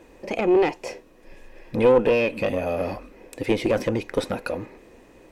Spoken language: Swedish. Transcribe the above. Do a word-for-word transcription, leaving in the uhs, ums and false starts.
Till ämnet. Jo, det kan jag. Det finns ju ganska mycket att snacka om.